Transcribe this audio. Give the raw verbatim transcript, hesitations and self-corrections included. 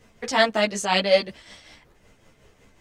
tenth, I decided